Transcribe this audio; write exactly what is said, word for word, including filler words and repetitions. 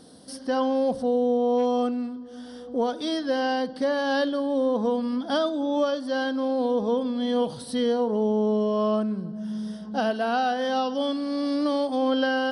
يستوفون وإذا كالوهم أو وزنوهم يخسرون ألا يظن أولئك